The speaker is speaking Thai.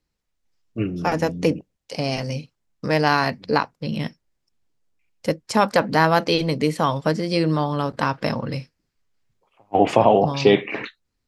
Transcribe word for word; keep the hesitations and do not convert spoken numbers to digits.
อืเขาจะติดมแอร์เลยเวลาหลับอย่างเงี้ยจะชอบจับได้ว่าตีหนึ่งตีสองเขาจะยืนมองเราตาแป๋วเลยเฝ้าเฝ้ามองเช็ค